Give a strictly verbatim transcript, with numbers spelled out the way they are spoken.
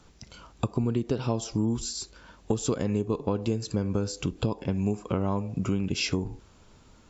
Accommodated house rules also enable audience members to talk and move around during the show.